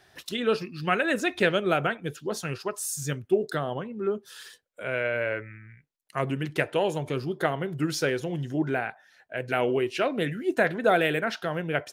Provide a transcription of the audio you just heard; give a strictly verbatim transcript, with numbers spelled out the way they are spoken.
piqué. Là, je, je m'en allais dire Kevin Labanc, mais tu vois, c'est un choix de sixième tour quand même. Là. Euh, en deux mille quatorze, donc il a joué quand même deux saisons au niveau de la, de la O H L, mais lui est arrivé dans la L N H quand même rapidement.